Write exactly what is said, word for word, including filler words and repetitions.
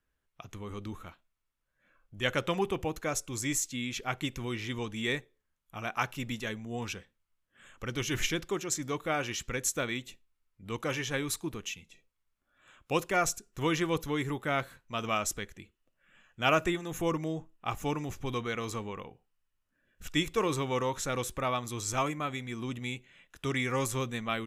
a tvojho ducha. Vďaka tomuto podcastu zistíš, aký tvoj život je, ale aký byť aj môže. Pretože všetko, čo si dokážeš predstaviť, dokážeš aj uskutočniť. Podcast Tvoj život v tvojich rukách má dva aspekty. Naratívnu formu a formu v podobe rozhovorov. V týchto rozhovoroch sa rozprávam so zaujímavými ľuďmi, ktorí rozhodne majú